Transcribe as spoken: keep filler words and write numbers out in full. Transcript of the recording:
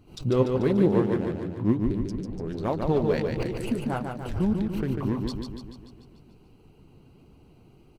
Now, when you organize a group in this horizontal way, if you have two different groups,